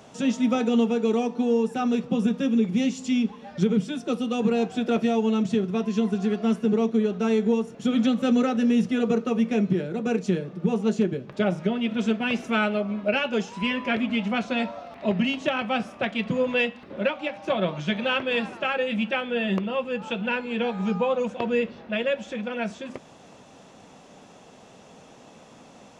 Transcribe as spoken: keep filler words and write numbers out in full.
Szczęśliwego nowego roku, samych pozytywnych wieści, żeby wszystko co dobre przytrafiało nam się w dwa tysiące dziewiętnastym roku i oddaję głos przewodniczącemu Rady Miejskiej Robertowi Kępie. Robercie, głos dla siebie. Czas goni, proszę Państwa, no radość wielka widzieć Wasze oblicza, Was takie tłumy. Rok jak co rok, żegnamy stary, witamy nowy, przed nami rok wyborów, oby najlepszych dla nas wszystkich.